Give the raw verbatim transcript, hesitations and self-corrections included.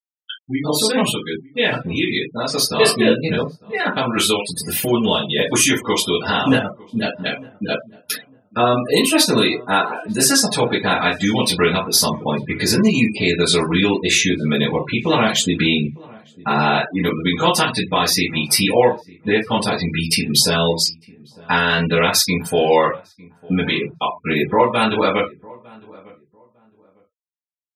We've also not so good. Yeah, I hear you. That's a start. I mean, you know, yeah. I haven't resorted to the phone line yet, which you, of course, don't have. No, no, no, no. Um, interestingly, uh, this is a topic I, I do want to bring up at some point, because in the U K, there's a real issue at the minute where people are actually being, uh, you know, they've been contacted by, say, B T, or they're contacting B T themselves, and they're asking for maybe upgraded broadband or whatever.